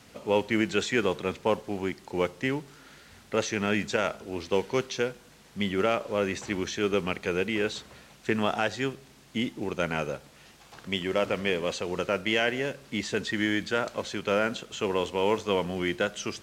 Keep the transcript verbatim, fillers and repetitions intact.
La utilització del transport públic col·lectiu, racionalitzar l'ús del cotxe, millorar la distribució de mercaderies, fent-la àgil i ordenada. Millorar també la seguretat viària i sensibilitzar els ciutadans sobre els valors de la mobilitat sostenible.